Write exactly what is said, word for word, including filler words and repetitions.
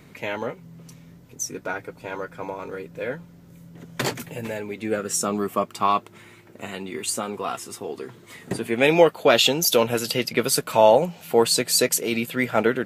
camera. You can see the backup camera come on right there. And then we do have a sunroof up top and your sunglasses holder. So if you have any more questions, don't hesitate to give us a call, four six six, eight three zero zero or